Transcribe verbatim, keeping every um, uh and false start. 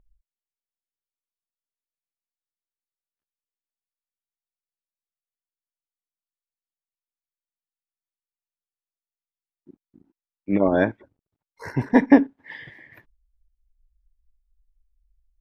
No, eh?